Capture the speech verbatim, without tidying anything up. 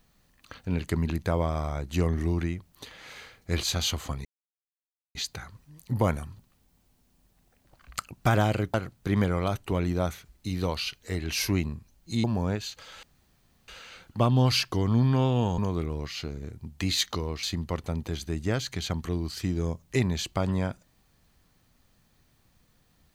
en el que militaba John Lurie, el saxofonista. Bueno, para arreglar primero la actualidad y dos, el swing y cómo es, vamos con uno, uno de los eh, discos importantes de jazz que se han producido en España